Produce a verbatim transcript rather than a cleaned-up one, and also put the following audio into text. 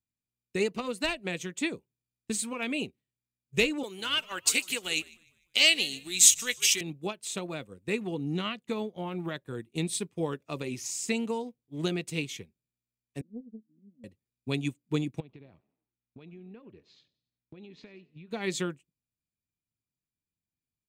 They oppose that measure, too. This is what I mean. They will not articulate any restriction whatsoever. They will not go on record in support of a single limitation. And when you when you point it out, when you notice, when you say, you guys are